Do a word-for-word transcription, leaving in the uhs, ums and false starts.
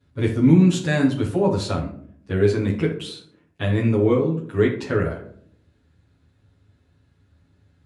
But if the moon stands before the sun, there is an eclipse, and in the world great terror.